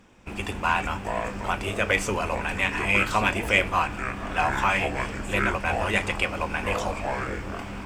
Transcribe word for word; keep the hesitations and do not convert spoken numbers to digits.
คิดถึงบ้านเนาะก่อนที่จะไปสู่อารมณ์นั้นเนี่ยให้เข้ามาที่เฟรมก่อนแล้วค่อยเล่นอารมณ์นั้นเพราะอยากจะเก็บอารมณ์นั้นให้ครบ